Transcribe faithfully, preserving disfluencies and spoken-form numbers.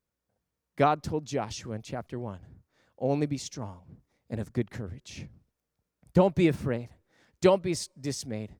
God told Joshua in chapter one, only be strong and of good courage. Don't be afraid. Don't be dismayed.